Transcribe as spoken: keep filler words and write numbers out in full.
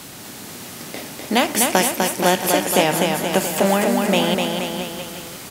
Next, Next let's, let's examine the foreign main